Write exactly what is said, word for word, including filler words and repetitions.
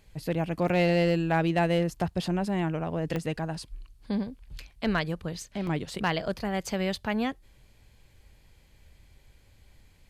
La historia recorre la vida de estas personas a lo largo de tres décadas. Uh-huh. En mayo, pues. En mayo, sí. Vale, otra de H B O España.